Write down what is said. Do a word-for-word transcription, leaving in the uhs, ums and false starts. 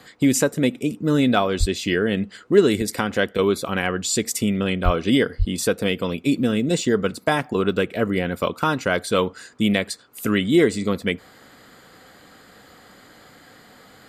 He was set to make eight million dollars this year, and really his contract, though, is on average sixteen million dollars a year. He's set to make only eight million dollars this year, but it's backloaded like every N F L contract, so the next three years he's going to make